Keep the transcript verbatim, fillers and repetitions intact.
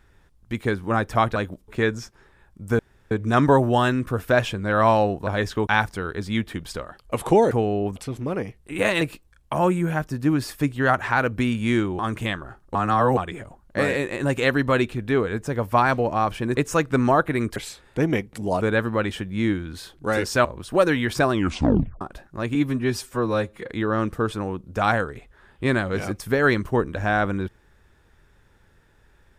because when I talk to like kids, the, the number one profession they're all the high school after is YouTube star. Of course. Lots of money. Yeah, like all you have to do is figure out how to be you on camera, on our audio. Right. And, and like everybody could do it. It's like a viable option. It's like the marketing t- they make a lot that everybody should use right. to sell, whether you're selling yourself or not. Like even just for like your own personal diary, you know, it's yeah. it's very important to have. And